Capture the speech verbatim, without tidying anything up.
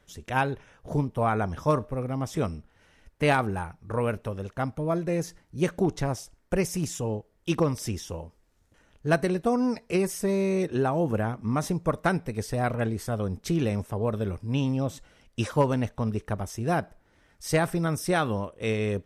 musical junto a la mejor programación. Te habla Roberto del Campo Valdés y escuchas Preciso y Conciso. La Teletón es eh, la obra más importante que se ha realizado en Chile en favor de los niños y jóvenes con discapacidad. Se ha financiado eh,